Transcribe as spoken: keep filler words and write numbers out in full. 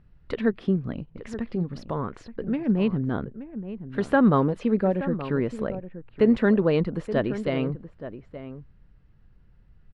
Looked at her keenly, expecting a response, but Mary made him none. For some moments he regarded her curiously, then turned away into the study, saying,